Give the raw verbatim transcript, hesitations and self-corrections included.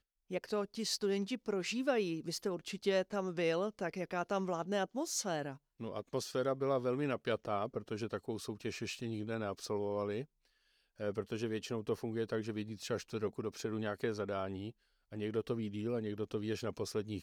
Jak to ti studenti prožívají? Vy jste určitě tam byl, tak jaká tam vládne atmosféra? No, atmosféra byla velmi napjatá, protože takovou soutěž ještě nikde neabsolvovali, protože většinou to funguje tak, že vidí třeba čtvrt roku dopředu nějaké zadání a někdo to ví díl a někdo to ví až na poslední